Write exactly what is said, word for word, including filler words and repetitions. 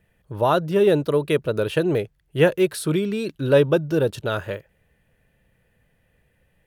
वाद्य यंत्रों के प्रदर्शन में, यह एक सुरीली लयबद्ध रचना है।